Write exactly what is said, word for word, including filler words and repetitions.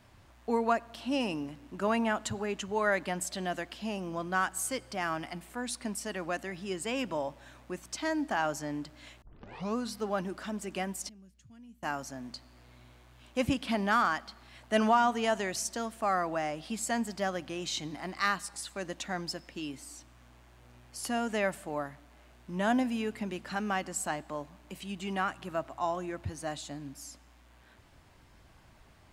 Or what king, going out to wage war against another king, will not sit down and first consider whether he is able, with ten thousand, to oppose the one who comes against him with twenty thousand? If he cannot, then while the other is still far away, he sends a delegation and asks for the terms of peace. So therefore, none of you can become my disciple if you do not give up all your possessions.